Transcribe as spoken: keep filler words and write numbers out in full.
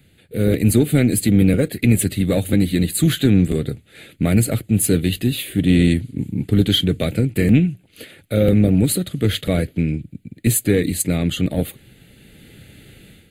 Insofern ist die Minarett-Initiative, auch wenn ich ihr nicht zustimmen würde, meines Erachtens sehr wichtig für die politische Debatte, denn äh, man muss darüber streiten, ist der Islam schon auf